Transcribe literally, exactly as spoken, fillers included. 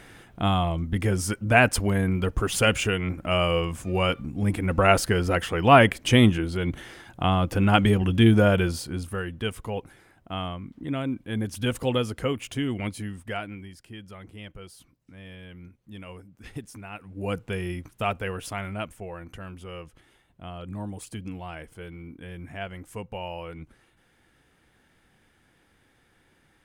Um, because that's when the perception of what Lincoln, Nebraska is actually like changes. And uh, to not be able to do that is is very difficult. Um, you know, and, and it's difficult as a coach, too, once you've gotten these kids on campus and, you know, it's not what they thought they were signing up for in terms of uh, normal student life and, and having football and